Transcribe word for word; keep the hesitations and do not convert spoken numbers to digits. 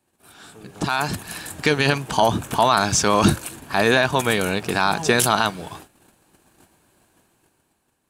他跟别人跑跑马的时候，还在后面有人给他肩上按摩。